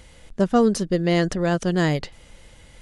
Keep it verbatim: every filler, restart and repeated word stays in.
The phones have been manned throughout the night.